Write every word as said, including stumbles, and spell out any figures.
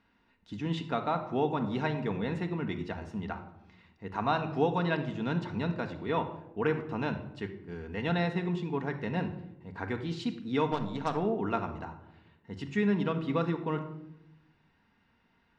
기준 시가가 구억 원 이하인 경우엔 세금을 매기지 않습니다. 다만 구억 원이란 기준은 작년까지고요. 올해부터는 즉 그 내년에 세금 신고를 할 때는 가격이 십이억 원 이하로 올라갑니다. 집주인은 이런 비과세 요건을